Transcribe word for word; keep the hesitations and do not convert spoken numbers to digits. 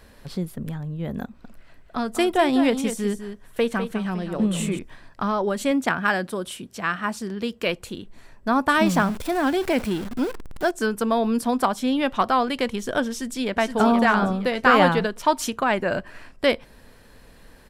是怎么样的音乐呢？呃，这一段音乐其实非常非常的有趣。嗯、呃，我先讲他的作曲家，他是 Ligeti。然后大家一想，嗯、天哪 ，Ligeti， 嗯，那怎怎么我们从早期音乐跑到 Ligeti 是二十世纪也拜托这样，对，大家会觉得超奇怪的，对。